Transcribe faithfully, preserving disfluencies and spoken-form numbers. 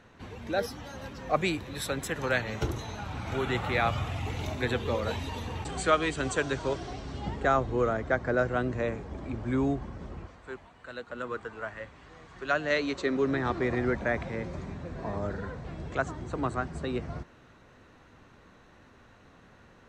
Plus अभी जो sunset हो रहा है वो देखिए आप, गजब का हो रहा है। उसके बाद ये सनसेट देखो क्या हो रहा है, क्या कलर रंग है, ब्लू फिर कलर कलर बदल रहा है। फिलहाल है ये चेंबूर में, यहाँ पे रेलवे ट्रैक है और क्लास सब मसा सही है।